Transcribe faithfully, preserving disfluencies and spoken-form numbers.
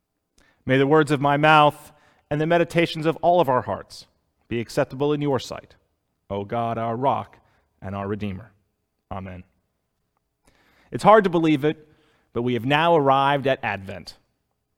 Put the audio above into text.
May the words of my mouth and the meditations of all of our hearts be acceptable in your sight, O God, our rock and our Redeemer. Amen. It's hard to believe it, but we have now arrived at Advent.